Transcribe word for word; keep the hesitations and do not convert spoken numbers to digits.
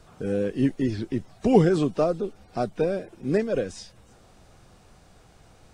é, e, e, e por resultado até nem merece.